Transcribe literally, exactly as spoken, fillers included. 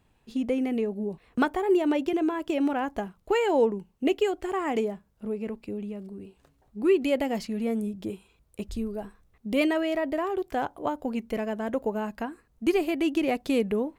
Ihinda-inĩ ũguo matarania maingĩ nĩ makĩĩ mũrata, kwĩ ũru, nĩkĩ ũtararĩa? Rwĩgĩ rũkĩũria Ngui. Ngui ndĩendaga ciũria nyingĩ, ĩkiuga, ndĩna wĩra ndĩraruta wa kũgitĩra gathandũkũ gaka, ndirĩ hĩndĩ ingĩrĩa kĩndũ